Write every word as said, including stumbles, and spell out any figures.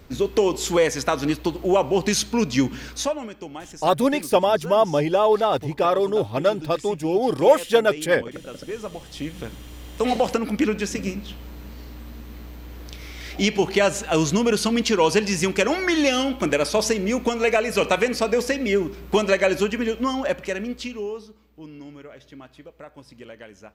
todos, Suécia, Estados Unidos, todo, o aborto explodiu. Só não aumentou mais. આધુનિક સમાજમાં મહિલાઓના અધિકારોનું હનન થતું જોવું રોષજનક છે. Das vezes abortiva estão abortando com pílula no dia seguinte. E porque as, os números são mentirosos. Eles diziam que era um milhão, quando era só cem mil, quando legalizou. Tá vendo? Só deu cem mil. Quando legalizou, diminuiu. Não, é porque era mentiroso o número, a estimativa para conseguir legalizar.